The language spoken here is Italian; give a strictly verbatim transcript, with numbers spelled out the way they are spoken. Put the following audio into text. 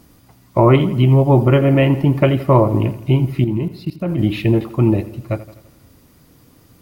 Poi di nuovo brevemente in California e infine si stabilisce nel Connecticut.